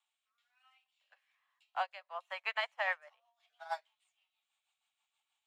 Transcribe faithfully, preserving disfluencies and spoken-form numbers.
Okay, well, say good night to everybody. Good night.